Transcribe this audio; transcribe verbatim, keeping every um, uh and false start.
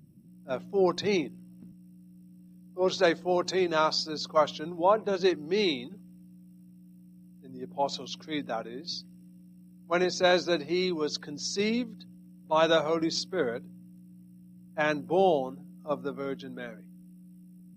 uh, fourteen. Lord's Day fourteen asks this question: what does it mean, in the Apostles' Creed that is, when it says that he was conceived by the Holy Spirit and born of the Virgin Mary?